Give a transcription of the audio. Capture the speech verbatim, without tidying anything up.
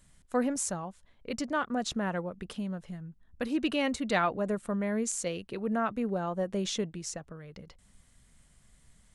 For himself, it did not much matter what became of him, but he began to doubt whether for Mary's sake it would not be well that they should be separated.